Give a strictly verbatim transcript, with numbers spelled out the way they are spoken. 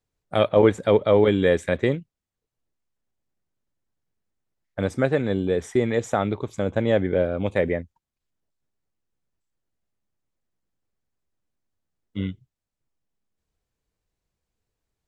أو اول أو اول سنتين. انا سمعت ان السي ان اس عندكم في سنه تانية بيبقى متعب يعني. امم.